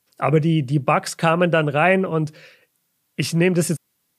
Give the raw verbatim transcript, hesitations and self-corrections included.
Aber die, die Bugs kamen dann rein und ich nehme das jetzt